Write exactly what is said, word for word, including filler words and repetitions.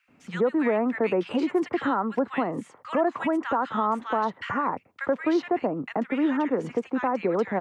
You'll be wearing for vacations to come with Quince. Go to quince dot com slash pack for free shipping and three hundred sixty-five day return.